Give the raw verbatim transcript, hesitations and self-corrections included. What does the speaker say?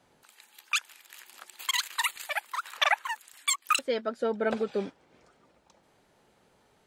Kasi pag sobrang gutom,